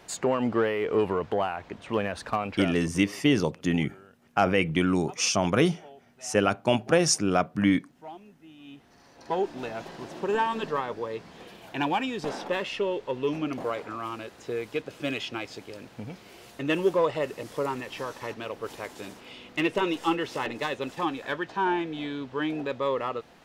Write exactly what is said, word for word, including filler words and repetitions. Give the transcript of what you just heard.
et les effets obtenus. Avec de l'eau chambrée, c'est la compresse la plus... boat lift. Let's put it out on the driveway, and I want to use a special aluminum brightener on it to get the finish nice again. Mm-hmm. And then we'll go ahead and put on that shark hide metal protectant. And it's on the underside. And guys, I'm telling you, every time you bring the boat out of